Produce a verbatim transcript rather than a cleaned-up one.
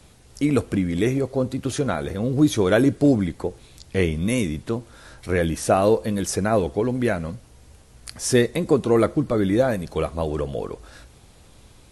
y los privilegios constitucionales en un juicio oral y público e inédito realizado en el Senado colombiano, se encontró la culpabilidad de Nicolás Maduro Moro.